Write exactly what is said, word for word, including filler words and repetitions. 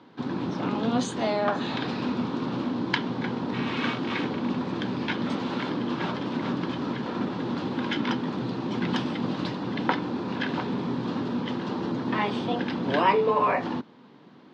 So almost there. I think one more.